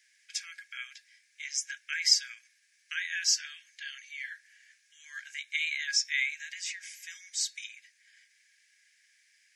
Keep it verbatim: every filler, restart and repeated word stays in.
to talk about is the I S O. I S O down here, or the A S A, that is your film speed.